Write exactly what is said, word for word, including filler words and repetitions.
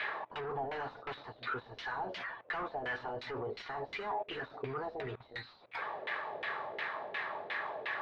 En una de les costes processals causades a la seua instància i les comunes a mitges.